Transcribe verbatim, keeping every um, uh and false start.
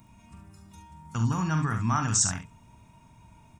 A low number of monocyte